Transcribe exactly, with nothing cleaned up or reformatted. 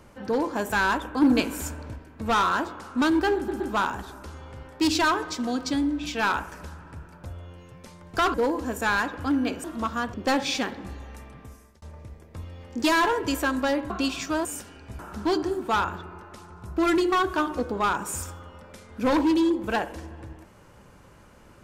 दो हजार उन्नीस। वार मंगलवार। पिशाच मोचन श्राद्ध कब? दो हजार उन्नीस। महादर्शन ग्यारह दिसंबर दिवस बुधवार। पूर्णिमा का उपवास। रोहिणी व्रत।